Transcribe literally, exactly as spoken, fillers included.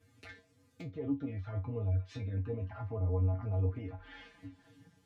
y quiero utilizar como la siguiente metáfora o la analogía.